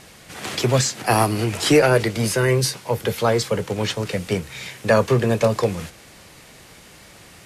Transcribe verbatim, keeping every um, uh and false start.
Okay, boss. Um, here are the designs of the flyers for the promotional campaign. Dah approve dengan Telkom.